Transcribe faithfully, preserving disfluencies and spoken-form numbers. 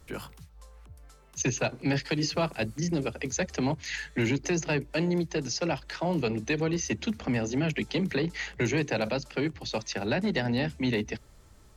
C'est ça. Mercredi soir à dix-neuf heures exactement, le jeu Test Drive Unlimited Solar Crown va nous dévoiler ses toutes premières images de gameplay. Le jeu était à la base prévu pour sortir l'année dernière, mais il a été